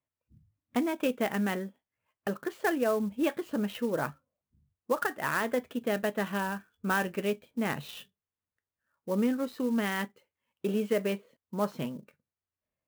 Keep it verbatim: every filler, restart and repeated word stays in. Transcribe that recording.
أنا تيتا أمل. القصة اليوم هي قصة مشهورة، وقد أعادت كتابتها مارغريت ناش، ومن رسومات إليزابيث موسينغ.